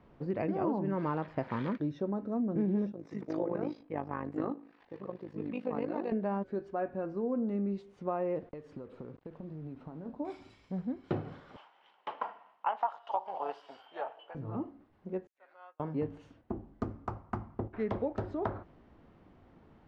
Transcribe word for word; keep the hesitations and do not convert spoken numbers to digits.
Sieht eigentlich ja. aus wie normaler Pfeffer, ne? Riech schon mal dran, man mhm. riecht schon Zitrone. Ja, Wahnsinn. Ja? Der kommt jetzt in die Wie viel nehmen wir denn da? Für zwei Personen nehme ich zwei Esslöffel. Der kommt in die Pfanne kurz. Mhm. Einfach trocken rösten. Ja, genau. Ja. Jetzt, jetzt geht ruckzuck.